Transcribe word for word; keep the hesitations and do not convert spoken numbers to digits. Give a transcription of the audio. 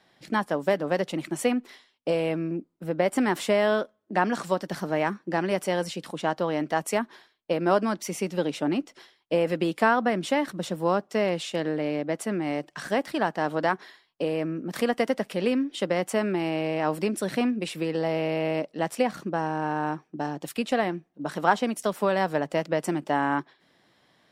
נכנס, עובד, עובדת שנכנסים, ובעצם מאפשר גם לחוות את החוויה, גם לייצר איזושהי תחושת אוריינטציה, מאוד מאוד בסיסית וראשונית, ובעיקר בהמשך, בשבועות של בעצם אחרי תחילת העבודה, מתחיל לתת את הכלים שבעצם העובדים צריכים בשביל להצליח בתפקיד שלהם, בחברה שהם יצטרפו אליה, ולתת בעצם את ה...